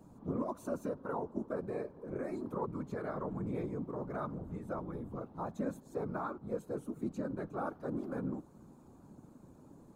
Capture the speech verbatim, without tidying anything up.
În loc să se preocupe de reintroducerea României în programul Visa Waiver, acest semnal este suficient de clar că nimeni nu